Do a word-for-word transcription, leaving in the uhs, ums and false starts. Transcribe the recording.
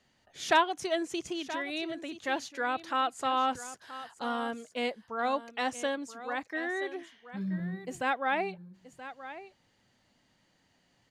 Shout out to N C T Shout Dream. To N C T they just Dream. dropped Hot Sauce. Dropped Hot Sauce. Um, it broke um, S M's it broke record. S M's record. Mm-hmm. Is that right? Mm-hmm. Is that right?